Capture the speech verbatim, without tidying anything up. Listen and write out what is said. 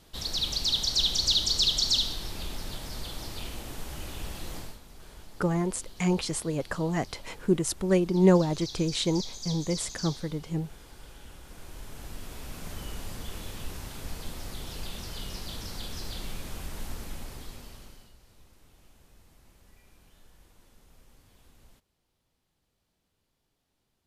Glanced anxiously at Colette, who displayed no agitation, and this comforted him.